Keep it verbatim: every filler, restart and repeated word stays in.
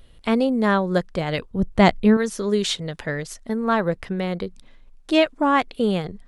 Annie now looked at it with that irresolution of hers, and Lyra commanded, "Get right in."